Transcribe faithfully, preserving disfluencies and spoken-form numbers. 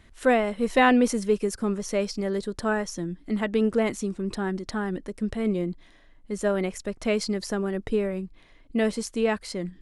Frere, who found Missus Vickers' conversation a little tiresome, and had been glancing from time to time at the companion, as though in expectation of someone appearing, noticed the action,